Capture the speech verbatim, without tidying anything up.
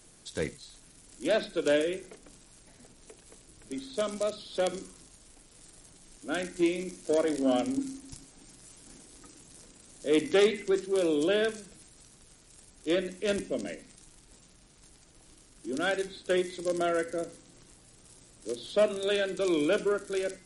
states, yesterday, December seventh, nineteen forty-one, a date which will live in infamy, the United States of America was suddenly and deliberately